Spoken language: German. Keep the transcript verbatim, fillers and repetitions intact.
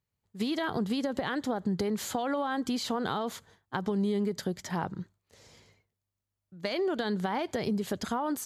wieder und wieder beantworten, den Followern, die schon auf Abonnieren gedrückt haben. Wenn du dann weiter in die Vertrauens